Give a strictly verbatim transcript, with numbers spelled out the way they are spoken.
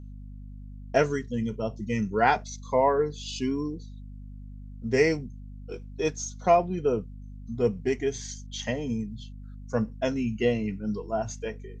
everything about the game. Wraps, cars, shoes. They, it's probably the the biggest change from any game in the last decade.